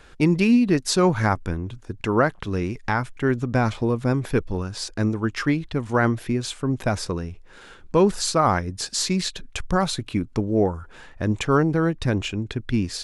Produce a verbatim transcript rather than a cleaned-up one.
Indeed, it so happened that directly after the battle of Amphipolis and the retreat of Ramphius from Thessaly, both sides ceased to prosecute the war and turned their attention to peace.